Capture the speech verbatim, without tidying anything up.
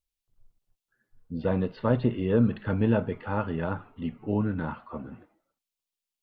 Seine zweite Ehe mit Camilla Beccaria blieb ohne Nachkommen.